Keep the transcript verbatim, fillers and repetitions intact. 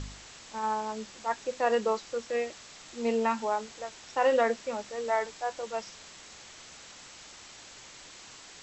अ, बाकी सारे दोस्तों से मिलना हुआ मतलब सारे लड़कियों से, लड़का तो बस